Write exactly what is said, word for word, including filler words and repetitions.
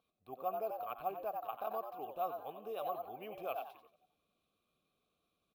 দোকানদার কাঁঠালটা কাটা মাত্র ওটার গন্ধে আমার বমি উঠে আসছিল।